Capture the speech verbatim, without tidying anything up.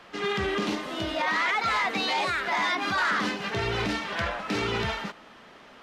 Театр двести два.